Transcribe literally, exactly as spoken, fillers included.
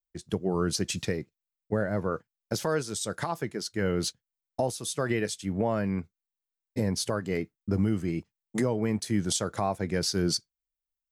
these doors that you take wherever. As far as the sarcophagus goes, also Stargate S G one and Stargate, the movie, go into the sarcophaguses